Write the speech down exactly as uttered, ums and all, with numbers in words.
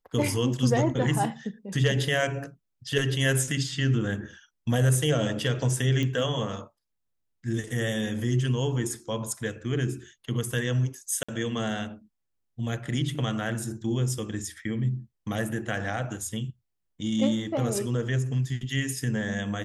Porque os outros dois Verdade. tu já tinha, tu já tinha assistido, né? Mas assim, ó, eu te aconselho então, ó, é, ver de novo esse Pobres Criaturas, que eu gostaria muito de saber uma, uma crítica, uma análise tua sobre esse filme, mais detalhada, assim. E pela Perfeito. segunda vez, como tu disse, né?